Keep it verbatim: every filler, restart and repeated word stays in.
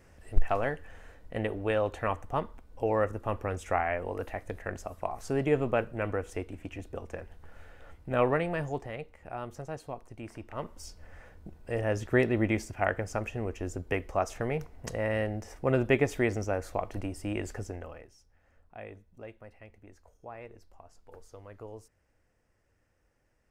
impeller, and it will turn off the pump, or if the pump runs dry, it will detect and turn itself off. So they do have a number of safety features built in. Now, running my whole tank, um, since I swapped to D C pumps, it has greatly reduced the power consumption, which is a big plus for me. And one of the biggest reasons I've swapped to D C is because of noise. I like my tank to be as quiet as possible, so my goal is